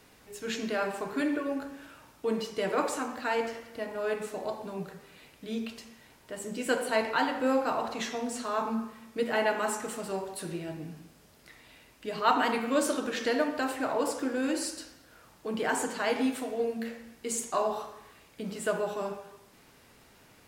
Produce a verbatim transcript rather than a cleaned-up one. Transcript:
Zwischen der Verkündung und der Wirksamkeit der neuen Verordnung liegt, dass in dieser Zeit alle Bürger auch die Chance haben, mit einer Maske versorgt zu werden. Wir haben eine größere Bestellung dafür ausgelöst und die erste Teillieferung ist auch in dieser Woche